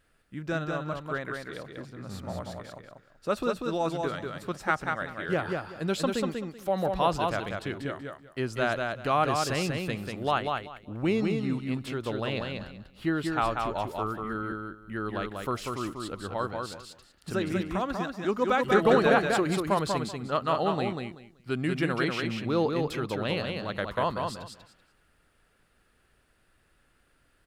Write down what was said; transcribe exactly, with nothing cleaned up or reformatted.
You've done, You've it on a much, much grander, grander scale, scale in a smaller, smaller scale. scale. So that's what, so that's what the laws, laws are doing. doing. That's what's, what's happening, happening right here. Yeah, yeah. And there's something, and there's something far more positive, positive happening, too, yeah. Yeah. Is that, that God, God is saying, saying things, things like, like, when you enter the land, here's how to offer your, your like, first fruits of your harvest. He's like, he's promising, you'll go back there. They're going back. So he's promising not only the new generation will enter the land, like I promised,